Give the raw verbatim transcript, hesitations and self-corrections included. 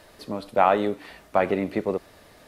It's most value by getting people to